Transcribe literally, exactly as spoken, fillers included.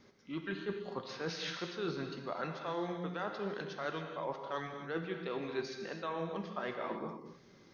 Übliche Prozessschritte sind die Beantragung, Bewertung, Entscheidung, Beauftragung, Review der umgesetzten Änderungen und Freigabe.